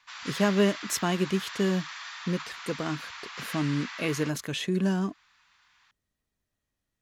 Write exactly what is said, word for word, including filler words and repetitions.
Ich habe zwei Gedichte mitgebracht von Else Lasker Schüler.